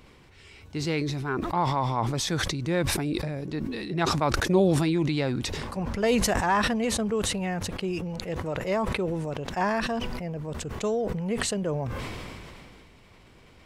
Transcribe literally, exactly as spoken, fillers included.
Dan zeggen ze van, oh, oh, oh wat zucht die dub van, uh, de, de, in elk geval het knol van jullie jeugd. Complete agen is om door het aan te kijken. Het wordt elke keer wordt het ager en er wordt totaal niks aan doen.